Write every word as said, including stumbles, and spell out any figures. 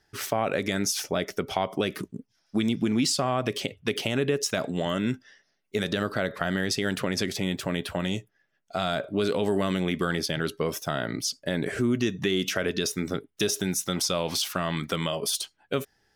fought against like the pop, like when you, when we saw the ca- the candidates that won in the Democratic primaries here in twenty sixteen and twenty twenty uh, was overwhelmingly Bernie Sanders both times. And who did they try to distance distance themselves from the most? Of